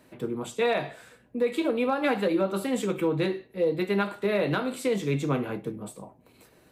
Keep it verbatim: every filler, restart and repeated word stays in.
言っておりまして、で、昨日にばんに入ってた岩田選手が今日で、えー、出てなくて、並木選手がいちばんに入っておりますと。